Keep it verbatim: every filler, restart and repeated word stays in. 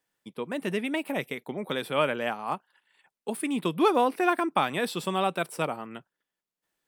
Mentre Devil May Cry, che comunque le sue ore le ha, ho finito due volte la campagna, adesso sono alla terza run.